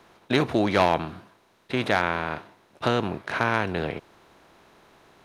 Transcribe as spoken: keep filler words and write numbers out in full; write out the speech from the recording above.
ลิเวอร์พูลยอมที่จะเพิ่มค่าเหนื่อย